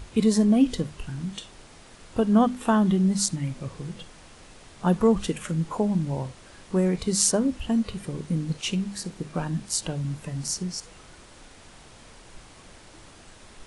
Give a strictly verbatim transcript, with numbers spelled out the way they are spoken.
It is a native plant, but not found in this neighbourhood. I brought it from Cornwall, where it is so plentiful in the chinks of the granite stone fences.